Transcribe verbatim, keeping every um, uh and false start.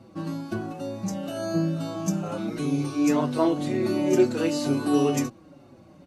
Ami, entends-tu le cri sourd du